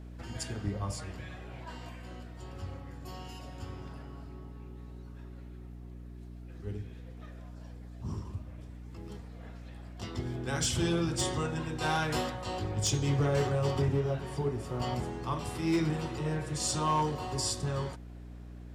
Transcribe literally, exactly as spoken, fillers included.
It's gonna be awesome. Ready? Nashville, it's running tonight. It should be right around, baby, like a forty-five. I'm feeling every song this town.